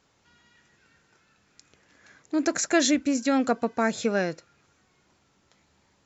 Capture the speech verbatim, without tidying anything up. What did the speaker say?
ну так скажи пизденка попахивает